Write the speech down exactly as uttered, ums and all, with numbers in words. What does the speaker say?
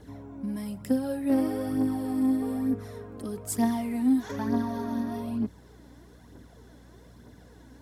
每个人躲在人海